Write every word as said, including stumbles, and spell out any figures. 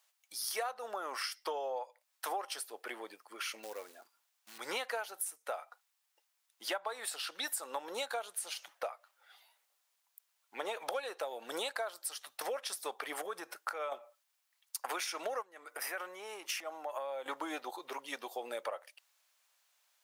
Я думаю, что творчество приводит к высшим уровням. Мне кажется так. Я боюсь ошибиться, но мне кажется, что так. Мне, более того, мне кажется, что творчество приводит к высшим уровням вернее, чем э, любые дух, другие духовные практики.